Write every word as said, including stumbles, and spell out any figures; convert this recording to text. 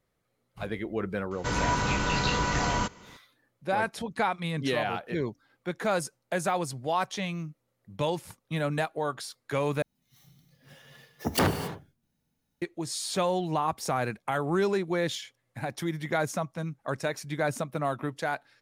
I think it would have been a real disaster. That's like, what got me in trouble yeah, too, it, because as I was watching both, you know, networks go there, it was so lopsided. I really wish, and I tweeted you guys something or texted you guys something in our group chat.